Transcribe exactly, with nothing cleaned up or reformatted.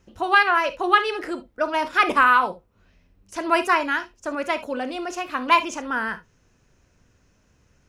เพราะว่าอะไรเพราะว่านี่มันคือโรงแรมห้าดาวฉันไว้ใจนะฉันไว้ใจคุณแล้วนี่ไม่ใช่ครั้งแรกที่ฉันมา